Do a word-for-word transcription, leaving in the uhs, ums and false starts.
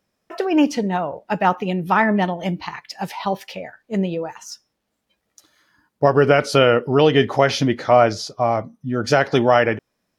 What do we need to know about the environmental impact of healthcare in the U S? Barbara, that's a really good question because uh, you're exactly right. I